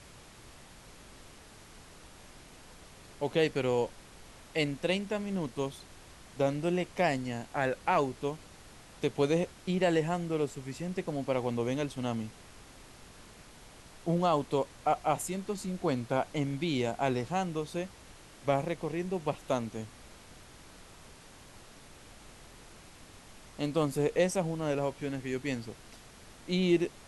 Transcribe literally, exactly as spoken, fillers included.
Ok, pero en treinta minutos, dándole caña al auto, te puedes ir alejando lo suficiente como para cuando venga el tsunami. Un auto a, a ciento cincuenta en vía, alejándose, va recorriendo bastante. Entonces, esa es una de las opciones que yo pienso. Ir